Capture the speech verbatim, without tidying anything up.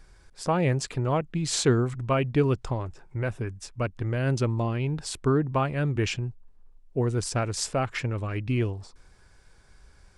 Science cannot be served by dilettante methods, but demands a mind spurred by ambition or the satisfaction of ideals.